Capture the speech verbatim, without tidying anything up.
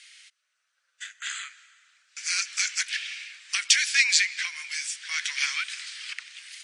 Uh, okay. I've two things in common with Michael Howard.